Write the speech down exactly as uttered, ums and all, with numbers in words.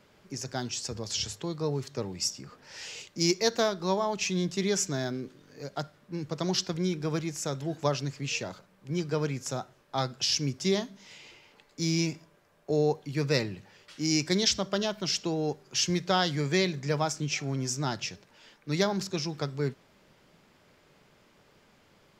и заканчивается двадцать шестой главой, второй стих. И эта глава очень интересная, потому что в ней говорится о двух важных вещах. В них говорится о Шмите и о Йовель. И, конечно, понятно, что Шмита, Йовель для вас ничего не значит. Но я вам скажу, как бы,